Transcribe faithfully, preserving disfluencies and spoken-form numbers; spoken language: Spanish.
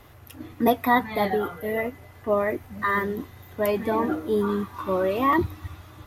Mecca David Airport and Freedom in Korea.